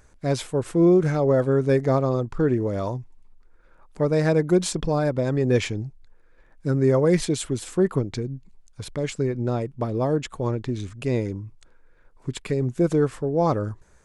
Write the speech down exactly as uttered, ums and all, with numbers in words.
As for food, however, they got on pretty well, for they had a good supply of ammunition, and the oasis was frequented, especially at night, by large quantities of game, which came thither for water.